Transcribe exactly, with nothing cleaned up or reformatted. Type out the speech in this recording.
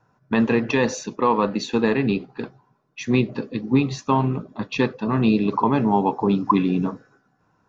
Mentre Jess prova a dissuadere Nick, Schmidt e Winston accettano Neil come nuovo coinquilino.